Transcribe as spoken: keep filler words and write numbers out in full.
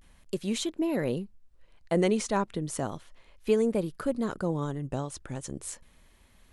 if you should marry—" and then he stopped himself, feeling that he could not go on in Belle's presence.